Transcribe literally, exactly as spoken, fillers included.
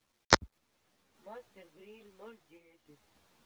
мастер гриль ноль десять